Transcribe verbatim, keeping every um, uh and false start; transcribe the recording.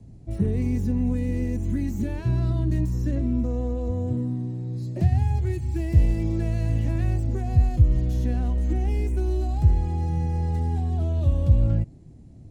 Praising with resounding cymbals. Everything that has breath shall praise the Lord.